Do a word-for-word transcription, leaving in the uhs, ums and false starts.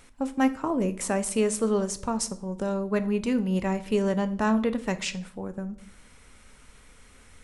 Of my colleagues I see as little as possible, though when we do meet I feel an unbounded affection for them.